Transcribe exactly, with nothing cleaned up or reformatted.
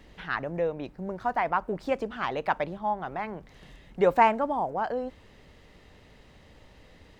หาเดิมๆอีกคือมึงเข้าใจปะกูเครียดชิบหายเลยกลับไปที่ห้องอ่ะแม่งเดี๋ยวแฟนก็บอกว่าเอ้ย